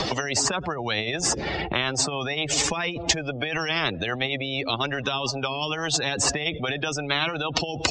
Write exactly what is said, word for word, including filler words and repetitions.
very separate ways, and so they fight to the bitter end. There may be one hundred thousand dollars at stake, but it doesn't matter. They'll pull